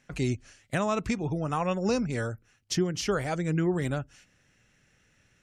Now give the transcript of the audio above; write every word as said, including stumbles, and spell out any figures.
and a lot of people who went out on a limb here to ensure having a new arena.